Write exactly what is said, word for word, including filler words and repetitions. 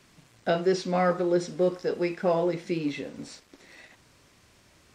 of this marvelous book that we call Ephesians.